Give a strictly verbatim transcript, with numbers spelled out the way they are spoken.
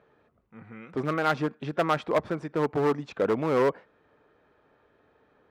Mm-hmm. To znamená, že, že tam máš tu absenci toho pohodlíčka domů, jo.